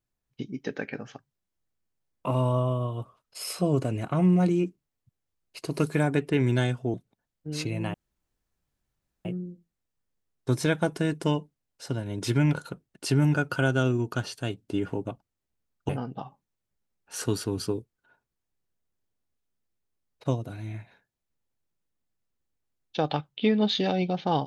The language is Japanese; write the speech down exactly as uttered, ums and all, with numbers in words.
い言ってたけどさ。ああ、そうだね。あんまり人と比べて見ない方かもうーん。しれない。うん。どちらかというと、そうだね。自分がか、自分が体を動かしたいっていう方が、ね、そうなんだ。そうそうそう。そうだね。じゃあ、卓球の試合がさ、